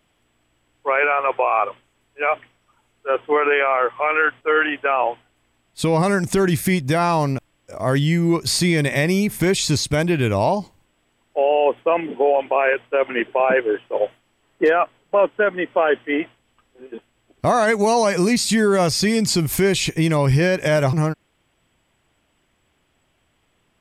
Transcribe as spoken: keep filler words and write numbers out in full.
right on the bottom. Yep, that's where they are, one hundred thirty down. So one hundred thirty feet down, are you seeing any fish suspended at all? Oh, some going by at seventy-five or so. Yeah, about seventy-five feet. All right, well, at least you're uh, seeing some fish, you know, hit at one hundred.